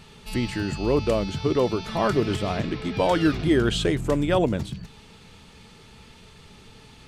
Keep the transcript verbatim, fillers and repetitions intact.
Features Road Dog's hood-over cargo design to keep all your gear safe from the elements.